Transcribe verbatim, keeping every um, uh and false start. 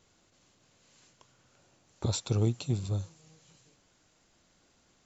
постройки в